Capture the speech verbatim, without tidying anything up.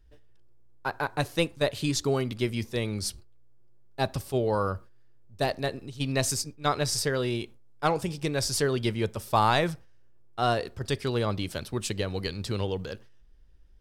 I, I think that he's going to give you things at the four that ne- he necess- not necessarily, I don't think he can necessarily give you at the five, uh, particularly on defense, which again, we'll get into in a little bit.